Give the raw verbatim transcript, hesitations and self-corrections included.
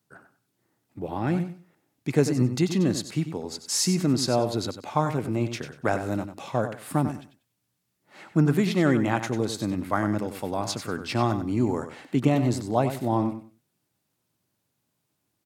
Why? Because indigenous peoples see themselves as a part of nature rather than apart from it. When the visionary naturalist and environmental philosopher John Muir began his lifelong